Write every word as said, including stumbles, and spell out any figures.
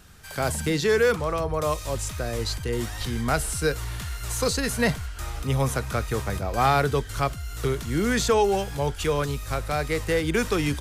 スケジュールもろもろお伝えしていきます。そしてですね、日本サッカー協会がワールドカップ優勝を目標に掲げているという